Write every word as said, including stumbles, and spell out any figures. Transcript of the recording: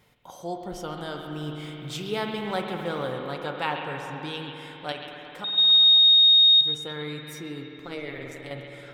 whole persona of me GMing like a villain, like a bad person, being like adversary to players, and